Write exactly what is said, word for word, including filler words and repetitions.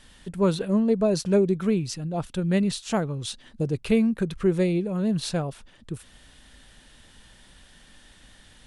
It was only by slow degrees and after many struggles that the king could prevail on himself to